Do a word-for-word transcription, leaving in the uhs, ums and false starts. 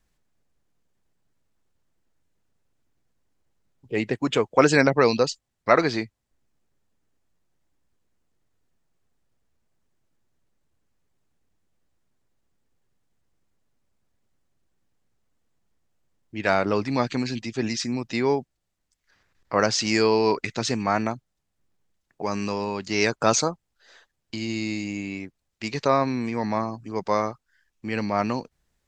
Ok, te escucho. ¿Cuáles serían las preguntas? Claro que sí. Mira, la última vez que me sentí feliz sin motivo habrá sido esta semana cuando llegué a casa y vi que estaban mi mamá, mi papá, mi hermano